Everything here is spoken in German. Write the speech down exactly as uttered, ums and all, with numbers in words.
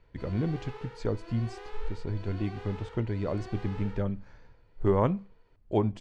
Unlimited gibt es ja als Dienst, das ihr hinterlegen könnt. Das könnt ihr hier alles mit dem Link dann hören. Und